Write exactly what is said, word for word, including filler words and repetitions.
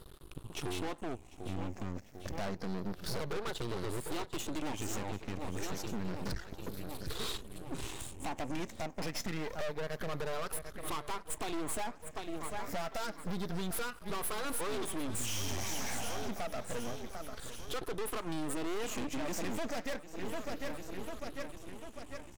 Животные? Да, это мы собрать я точно не можу Фата вид, там уже четыре команды релакс. Фата спалился, спалился. Фата видит Винса, но Фата минус Винс. Фата четко быстро в мизере. Рисунок латер, рисунок латер, рисунок латер, рисунок латер.